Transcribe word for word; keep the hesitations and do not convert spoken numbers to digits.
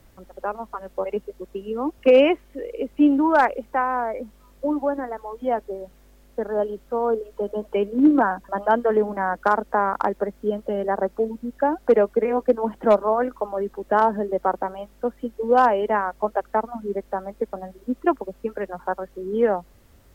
contactarnos con el Poder Ejecutivo, que es, sin duda, está es muy buena la movida que se realizó el intendente Lima, mandándole una carta al presidente de la República, pero creo que nuestro rol como diputados del departamento, sin duda, era contactarnos directamente con el ministro, porque siempre nos ha recibido